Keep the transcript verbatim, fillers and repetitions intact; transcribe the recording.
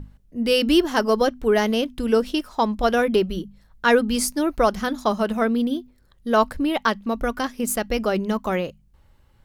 দেৱী ভাগৱত পুৰাণে তুলসীক সম্পদৰ দেৱী আৰু বিষ্ণুৰ প্ৰধান সহধৰ্মিনী, লক্ষ্মীৰ আত্মপ্ৰকাশ হিচাপে গণ্য কৰে।